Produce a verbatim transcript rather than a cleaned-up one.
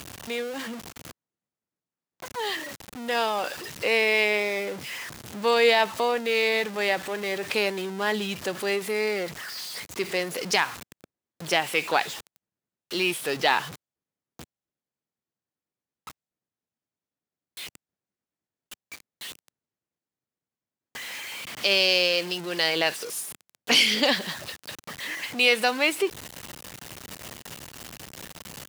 No, eh, voy a poner, voy a poner qué animalito puede ser. Estoy pens- ya, ya sé cuál. Listo, ya. Eh, ninguna de las dos. Ni es doméstico.